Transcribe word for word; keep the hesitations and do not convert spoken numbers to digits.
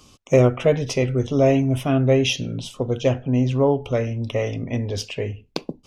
They are credited with laying the foundations for the Japanese role-playing game industry.